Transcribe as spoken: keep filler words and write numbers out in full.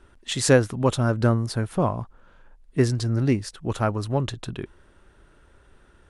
She says that what I have done so far isn't in the least what I was wanted to do.